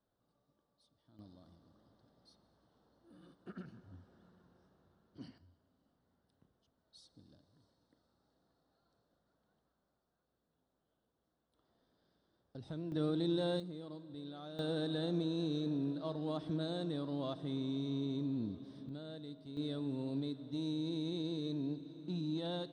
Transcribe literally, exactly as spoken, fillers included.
سبحان الله. بسم الله. الحمد لله رب العالمين الرحمن الرحيم مالك يوم الدين إياك